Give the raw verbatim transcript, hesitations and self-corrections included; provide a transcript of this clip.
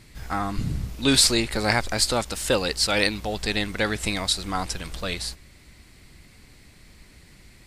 um, loosely because I have I still have to fill it, so I didn't bolt it in, but everything else is mounted in place.